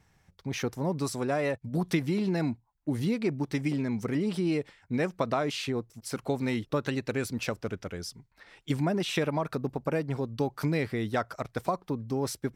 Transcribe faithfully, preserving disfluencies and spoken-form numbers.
Тому що от воно дозволяє бути вільним у вірі, бути вільним в релігії, не впадаючи от в церковний тоталітаризм чи авторитаризм. І в мене ще ремарка до попереднього, до книги як артефакту, до спів...